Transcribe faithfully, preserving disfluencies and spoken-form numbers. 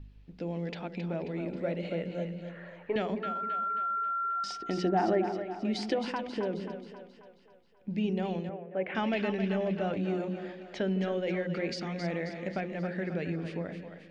the one we're talking about where you write a hit and then, you know, into that, like, you still have to be known. Like, how am I going to know about you to know that you're a great songwriter if I've never heard about you before?